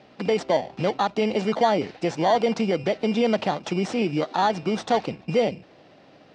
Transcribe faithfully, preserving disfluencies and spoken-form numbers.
Baseball. No opt-in is required. Just log into your BetMGM account to receive your odds boost token. Then,